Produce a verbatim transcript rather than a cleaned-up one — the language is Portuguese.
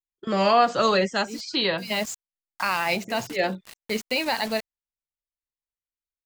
Nossa, ou esse eu assistia. Conhece? Ah, esse tá. Assistia. Esse tem vários. Agora